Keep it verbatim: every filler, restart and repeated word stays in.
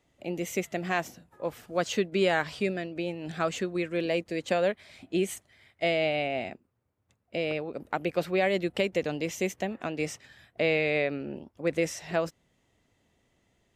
in this system has of what should be a human being, how should we relate to each other, is uh, uh, because we are educated on this system, on this um, with this health